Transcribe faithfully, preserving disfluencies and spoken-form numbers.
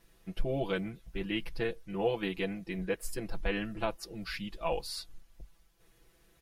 Mit neun Toren belegte Norwegen den letzten Tabellenplatz und schied aus.